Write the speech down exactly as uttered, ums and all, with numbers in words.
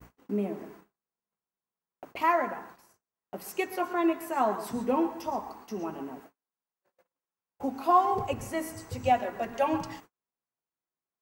mirror. A paradox of schizophrenic selves who don't talk to one another, who coexist together but don't